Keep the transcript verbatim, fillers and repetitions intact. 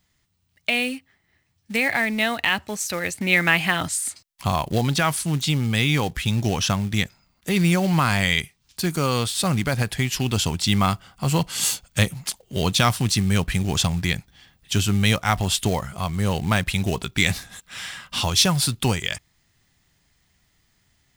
A. There are no Apple stores near my house. 好，我们家附近没有苹果商店。诶，你有买这个上礼拜才推出的手机吗？他说，诶，我家附近没有苹果商店，就是没有 Apple Store 啊，没有卖苹果的店，好像是对耶。